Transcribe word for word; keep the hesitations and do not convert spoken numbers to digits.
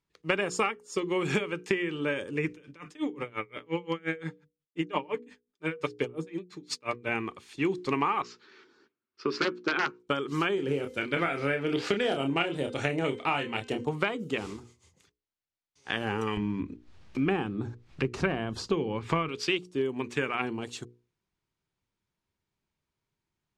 med det sagt så går vi över till eh, lite datorer. Och eh, idag, när detta spelas in torsdagen den fjortonde mars, så släppte Apple möjligheten, det var en revolutionerande möjlighet att hänga upp iMacen på väggen. Um, men det krävs då, förut så gick det ju att montera iMac